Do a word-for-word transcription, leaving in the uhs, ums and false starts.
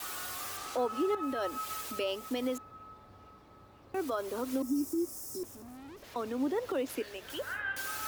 অভিনন্দন, bank manager বন্ধক অনুমোদন কৰিছিল নেকি?